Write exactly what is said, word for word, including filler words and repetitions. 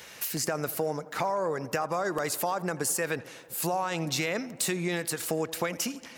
He's done the form at Coro and Dubbo. Race five, number seven, Flying Gem, two units at four twenty.